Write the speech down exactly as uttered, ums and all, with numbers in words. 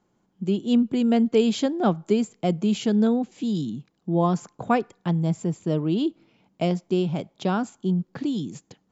the implementation of this additional fee was quite unnecessary as they had just increased